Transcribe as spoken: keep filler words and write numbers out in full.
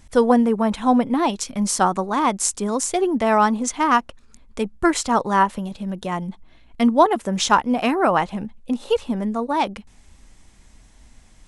So when they went home at night and saw the lad still sitting there on his hack, they burst out laughing at him again, and one of them shot an arrow at him and hit him in the leg.